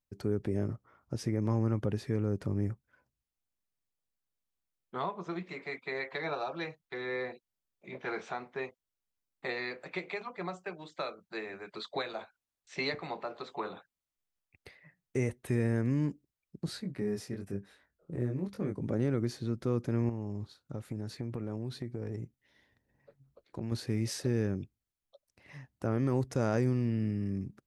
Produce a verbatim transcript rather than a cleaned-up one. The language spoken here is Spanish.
estudio piano, así que más o menos parecido a lo de tu amigo. No, pues uy, qué, qué, qué, qué agradable, qué interesante. Eh, ¿qué, qué es lo que más te gusta de, de tu escuela? Sí, ya como tal tu escuela. Este, mm, no sé qué decirte. Eh, me gusta mi compañero, qué sé yo, todos tenemos afinación por la música y, ¿cómo se dice? También me gusta, hay un,